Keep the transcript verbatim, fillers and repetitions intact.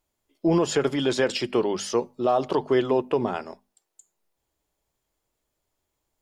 Uno servì l'esercito russo, l'altro quello ottomano.